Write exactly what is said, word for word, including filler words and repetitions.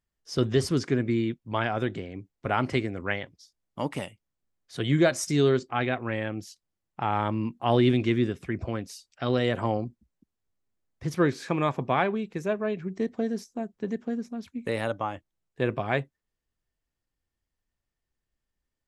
So this was going to be my other game, but I'm taking the Rams. Okay. So you got Steelers, I got Rams. Um, I'll even give you the three points. L A at home. Pittsburgh's coming off a bye week. Is that right? Who did play this? Did they play this last week? They had a bye. They had a bye.